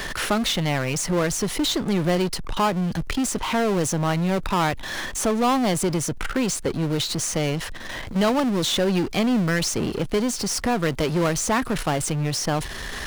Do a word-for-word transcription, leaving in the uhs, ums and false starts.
functionaries who are sufficiently ready to pardon a piece of heroism on your part, so long as it is a priest that you wish to save. No one will show you any mercy if it is discovered that you are sacrificing yourself